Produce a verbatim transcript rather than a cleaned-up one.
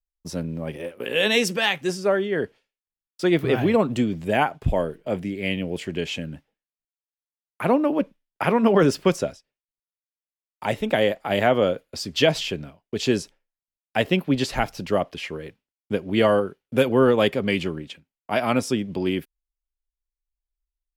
and like, N A's back. This is our year. So like if, right. if we don't do that part of the annual tradition, I don't know what, I don't know where this puts us. I think I, I have a, a suggestion though, which is I think we just have to drop the charade that we are, that we're like a major region. I honestly believe